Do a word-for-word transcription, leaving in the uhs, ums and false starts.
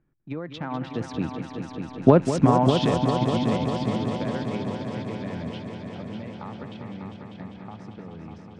Your challenge this week. What small shift is better able to take advantage of the many opportunities and possibilities